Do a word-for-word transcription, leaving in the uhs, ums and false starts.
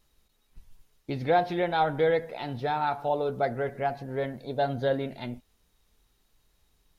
His grandchildren are Derek and Jana, followed by great-grandchildren Evangeline and